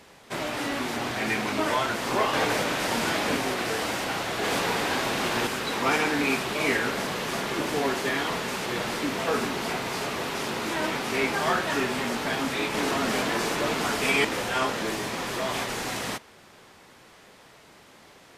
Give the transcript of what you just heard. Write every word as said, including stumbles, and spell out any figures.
And then when the water drops, right underneath here, it pours down, there's two turbines. They arches in the foundation under our dam out with